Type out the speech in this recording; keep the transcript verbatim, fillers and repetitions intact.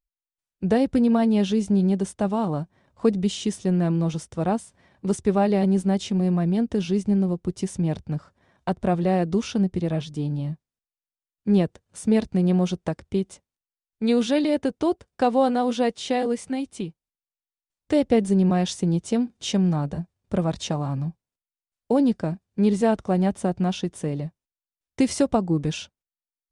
Да и понимания жизни не доставало, хоть бесчисленное множество раз воспевали они значимые моменты жизненного пути смертных, отправляя души на перерождение. Нет, смертный не может так петь. Неужели это тот, кого она уже отчаялась найти? Ты опять занимаешься не тем, чем надо, проворчала Ану. Оника, нельзя отклоняться от нашей цели. Ты все погубишь.